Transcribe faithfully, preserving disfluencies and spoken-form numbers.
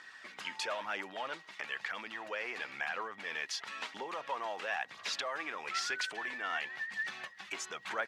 You tell them how you want them, and they're coming your way in a matter of minutes. Load up on all that, starting at only six forty-nine. It's the breakfast.